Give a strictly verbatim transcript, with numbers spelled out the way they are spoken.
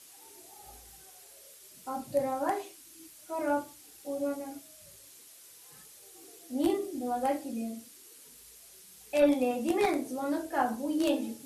Абдурабаш карап уйлана. Мин была тебе. Элле димен звонокка бу енжик